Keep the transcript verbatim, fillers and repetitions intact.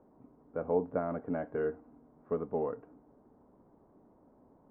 that holds down a connector for the board.